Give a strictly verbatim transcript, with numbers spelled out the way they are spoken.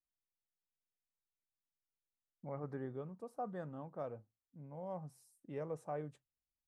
Ué, Rodrigo, eu não tô sabendo não, cara. Nossa, e ela saiu de